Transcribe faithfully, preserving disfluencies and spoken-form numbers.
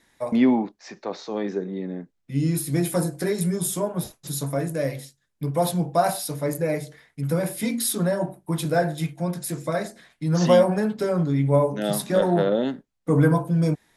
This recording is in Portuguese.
mil situações ali, né? Isso, em vez de fazer três mil somas, você só faz dez. No próximo passo, você só faz dez. Então é fixo, né, a quantidade de conta que você faz e não vai Sim. aumentando, igual. Isso Não, que é o aham. problema com memória.